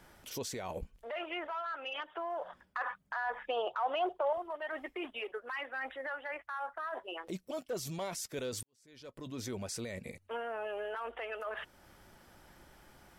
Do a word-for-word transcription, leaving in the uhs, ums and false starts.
social. Desde o isolamento, assim, aumentou o número de pedidos, mas antes eu já estava fazendo. E quantas máscaras você já produziu, Marcilene? Hum, não tenho noção.